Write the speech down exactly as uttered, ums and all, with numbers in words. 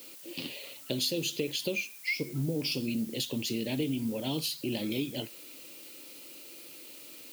Els seus textos molt sovint es consideraren immorals i la llei els